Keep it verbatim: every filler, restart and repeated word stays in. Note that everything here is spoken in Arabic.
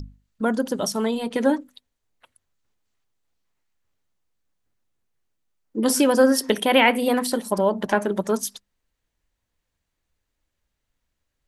برضو بتبقى صينية كده. بصي، بطاطس بالكاري عادي، هي نفس الخطوات بتاعة البطاطس.